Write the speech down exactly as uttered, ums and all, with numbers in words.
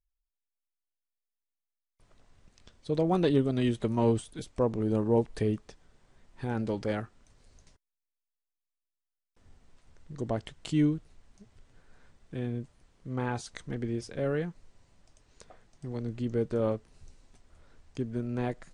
So the one that you're going to use the most is probably the rotate handle there. Go back to Q and mask maybe this area. I'm going to give it a give the neck